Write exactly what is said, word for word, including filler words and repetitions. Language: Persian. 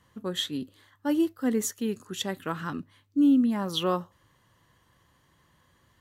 باشی و یک کالسکه کوچک را هم نیمی از راه